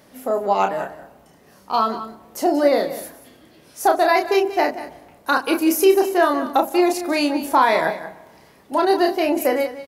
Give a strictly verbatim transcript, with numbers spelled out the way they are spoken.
for water, um, to live. So that I think that uh, if you see the film A Fierce Green Fire, one of the things that it